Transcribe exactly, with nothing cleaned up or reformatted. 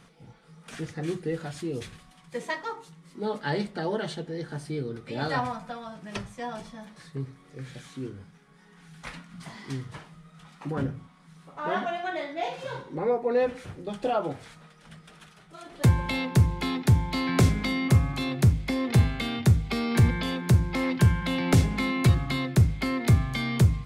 Esa luz te deja ciego. ¿Te saco? No, a esta hora ya te deja ciego. Lo que haga. Estamos, estamos demasiado ya. Sí, te deja ciego. Bueno. ¿Ahora ponemos en el medio? Vamos a poner dos trapos.